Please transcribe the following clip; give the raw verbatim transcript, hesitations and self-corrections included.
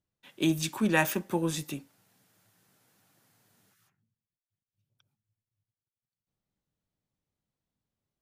Et du coup, il a faible porosité.